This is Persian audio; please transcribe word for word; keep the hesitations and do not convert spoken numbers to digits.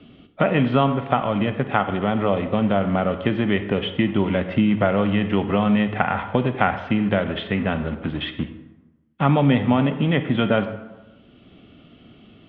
و الزام به فعالیت تقریباً رایگان در مراکز بهداشتی دولتی برای جبران تعهد تحصیل در رشته دندانپزشکی. اما مهمان این اپیزود از